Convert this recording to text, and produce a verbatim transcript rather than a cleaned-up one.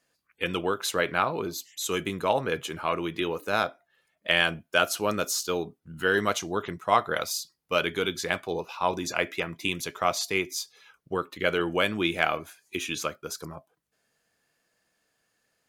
in the works right now is soybean gall midge, and how do we deal with that? And that's one that's still very much a work in progress, but a good example of how these I P M teams across states work together when we have issues like this come up.